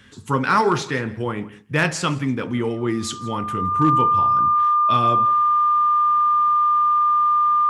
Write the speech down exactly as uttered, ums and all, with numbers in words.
From our standpoint, that's something that we always want to improve upon. Uh,